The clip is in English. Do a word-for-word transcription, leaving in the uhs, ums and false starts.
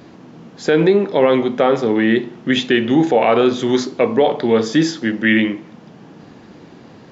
sending orangutans away, which they do for other zoos abroad to assist with breeding.